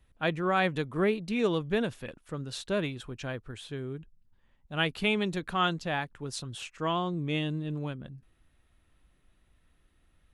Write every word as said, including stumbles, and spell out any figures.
I derived a great deal of benefit from the studies which I pursued, and I came into contact with some strong men and women.